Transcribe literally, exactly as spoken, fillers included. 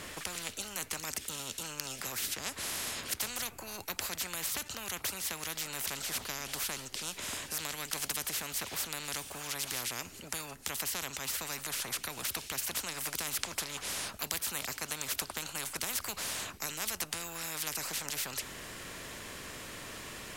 zupełnie inny temat i inni goście. W tym roku obchodzimy setną rocznicę urodziny Franciszka Duszeńki, zmarłego w dwa tysiące ósmym roku rzeźbiarza. Był profesorem Państwowej Wyższej Szkoły Sztuk Plastycznych w Gdańsku, czyli obecnej Akademii Sztuk Pięknych w Gdańsku, a nawet był w latach osiemdziesiątych